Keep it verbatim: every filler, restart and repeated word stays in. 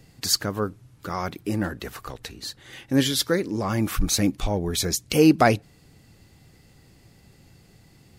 discover God in our difficulties. And there's this great line from Saint Paul where he says, day by